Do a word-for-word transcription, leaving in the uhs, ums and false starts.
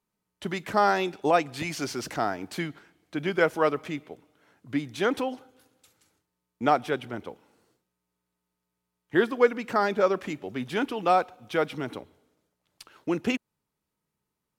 to be kind like Jesus is kind, to, to do that for other people. Be gentle, not judgmental. Here's the way to be kind to other people. Be gentle, not judgmental. When people